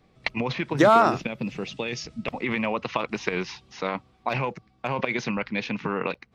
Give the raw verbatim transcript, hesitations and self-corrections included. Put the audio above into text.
Most people who yeah. play this map in the first place don't even know what the fuck this is. So I hope I hope I get some recognition for like